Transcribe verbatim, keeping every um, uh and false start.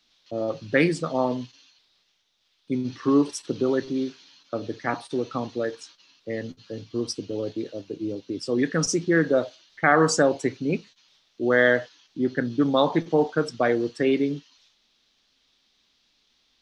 uh, based on improved stability of the capsular complex and improved stability of the E L T. So you can see here the carousel technique, where you can do multiple cuts by rotating